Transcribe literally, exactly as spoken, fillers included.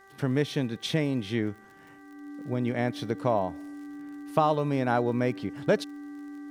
permission to change you when you answer the call. Follow me and I will make you. Let's